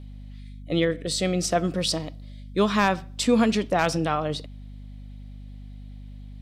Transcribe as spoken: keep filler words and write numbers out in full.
and you're assuming seven percent, you'll have two hundred thousand dollars